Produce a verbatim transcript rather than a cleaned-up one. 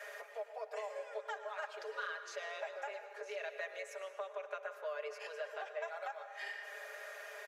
Un po', un po' troppo, un po' too much. Too much, eh? Così, così era per me, sono un po' portata fuori, scusa. No, no, ma...